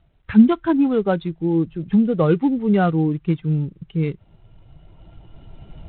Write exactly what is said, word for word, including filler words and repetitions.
강력한 힘을 가지고 좀, 좀 더 넓은 분야로 이렇게 좀, 이렇게